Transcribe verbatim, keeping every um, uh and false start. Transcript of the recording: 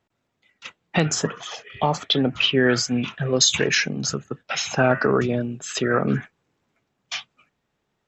Pensive often appears in illustrations of the Pythagorean theorem.